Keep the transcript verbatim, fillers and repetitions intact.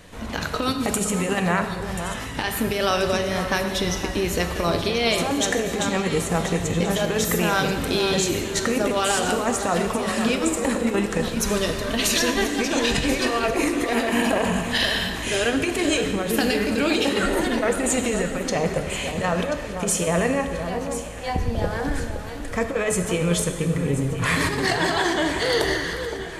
Tako. A ti si bila na? Ja sam bila ove godine na takmičenju iz ekologije. Samo škripiš, nemoj da se okrećeš, baš baš škripiš. I zavoljala ekologiju. Zvoljujete me nešto. Dobro. Pite njih možda. Sa neko drugi. Možda si ti za početak. Dobro, ti si Jelena. Ja sam Jelena. Kakve veze ti imaš sa Pink Grizzly?